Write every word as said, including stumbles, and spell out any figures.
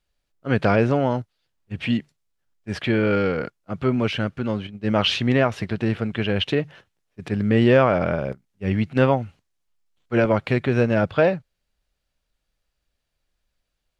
Non, mais t'as raison, hein. Et puis, c'est ce que, un peu, moi, je suis un peu dans une démarche similaire. C'est que le téléphone que j'ai acheté, c'était le meilleur euh, il y a huit neuf ans. Je peux l'avoir quelques années après.